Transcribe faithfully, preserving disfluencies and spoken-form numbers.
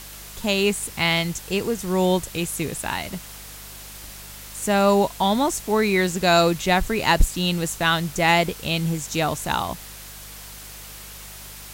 case, and it was ruled a suicide. So almost four years ago, Jeffrey Epstein was found dead in his jail cell.